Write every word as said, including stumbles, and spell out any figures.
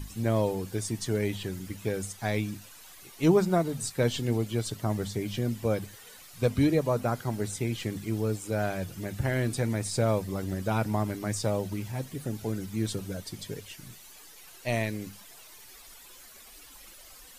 know the situation, because I, it was not a discussion, it was just a conversation, but the beauty about that conversation, it was that my parents and myself, like my dad, mom, and myself, we had different point of views of that situation. And